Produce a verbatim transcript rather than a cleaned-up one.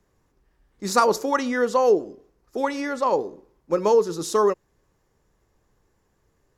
He says, I was forty years old, forty years old when Moses, the servant